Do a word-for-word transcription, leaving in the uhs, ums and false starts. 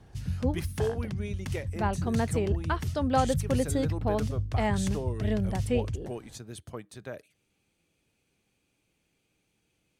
Välkomna till Aftonbladets politikpodd En runda till.